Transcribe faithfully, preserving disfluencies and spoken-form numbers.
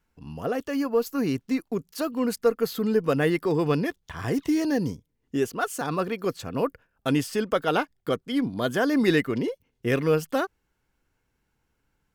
मलाई त यो वस्तु यति उच्च गुणस्तरको सुनले बनाइएको हो भन्ने थाहै थिएन नि। यसमा सामग्रीको छनोट अनि शिल्पकला कति मजाले मिलेको नि, हेर्नुहोस् त।